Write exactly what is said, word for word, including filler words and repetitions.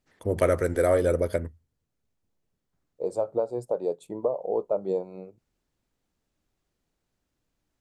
como para aprender a bailar bacano. Esa clase estaría chimba o también